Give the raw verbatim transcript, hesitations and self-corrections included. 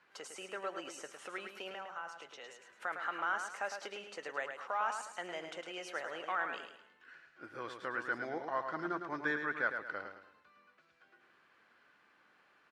to see the release of three female hostages from Hamas custody to the Red Cross and then to the Israeli army. Those stories and more are coming up on Daybreak Africa.